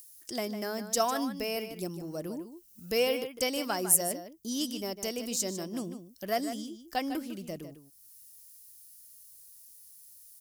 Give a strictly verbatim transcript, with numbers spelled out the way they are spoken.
ಸ್ಕಾಟ್ಲೆಂಡ್‌ನ John Baird ಎಂಬುವರು Baird televisor, ಈಗಿನ television ಅನ್ನು ರಲ್ಲಿ ಕಂಡುಹಿಡಿದರು.